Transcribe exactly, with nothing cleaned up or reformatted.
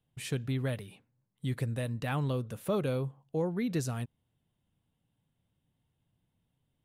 should be ready. You can then download the photo or redesign